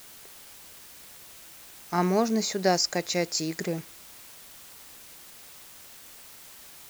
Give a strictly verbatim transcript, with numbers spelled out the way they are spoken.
а можно сюда скачать игры